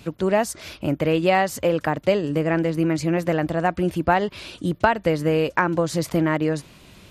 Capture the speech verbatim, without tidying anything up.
estructuras, entre ellas el cartel de grandes dimensiones de la entrada principal y partes de ambos escenarios.